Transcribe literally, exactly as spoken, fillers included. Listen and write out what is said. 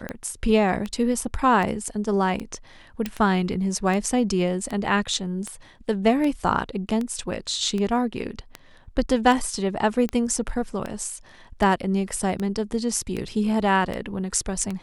efforts, Pierre, to his surprise and delight, would find in his wife's ideas and actions the very thought against which she had argued, but divested of everything superfluous that in the excitement of the dispute he had added when expressing